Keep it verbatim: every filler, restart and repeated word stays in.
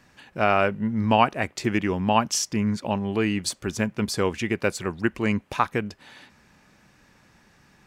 uh, mite activity or mite stings on leaves present themselves. You get that sort of rippling, puckered